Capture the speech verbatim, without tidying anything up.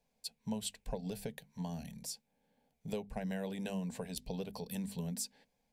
most prolific minds. Though primarily known for his political influence,